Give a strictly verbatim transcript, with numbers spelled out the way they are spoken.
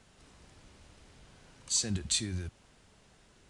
send it to the